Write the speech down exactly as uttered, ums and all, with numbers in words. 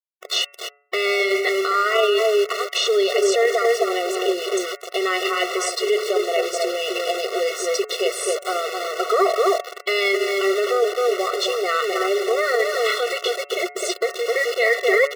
And I actually, I started off when I was eight, and I had this student film that I was doing, and it was to kiss a, a girl. And I remember watching that, and I learned how to give a kiss for her character.